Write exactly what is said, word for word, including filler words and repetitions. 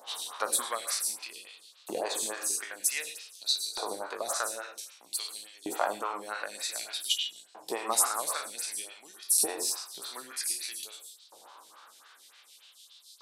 Dazu wachsen die, die Eisschmelze bilanziert, also der sogenannte Wasserwert, und so können wir die Veränderung während eines Jahres bestimmen. Den Massenhaushalt messen wir im Mulwitzcase. Das Mulwitzcase liegt auf